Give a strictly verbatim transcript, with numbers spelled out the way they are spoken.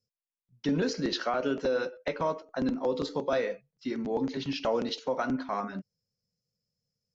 Genüsslich radelte Eckart an den Autos vorbei, die im morgendlichen Stau nicht vorankamen.